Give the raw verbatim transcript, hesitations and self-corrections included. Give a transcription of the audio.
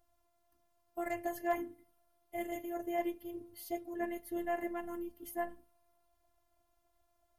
Horretaz gain, erregeordearekin sekulan ez zuen harreman onik izan.